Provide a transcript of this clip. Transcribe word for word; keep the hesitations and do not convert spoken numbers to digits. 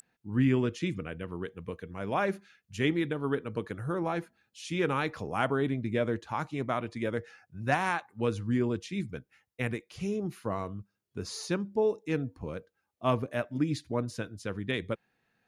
real achievement. I'd never written a book in my life. Jamie had never written a book in her life. She and I collaborating together, talking about it together, that was real achievement. And it came from the simple input of at least one sentence every day. But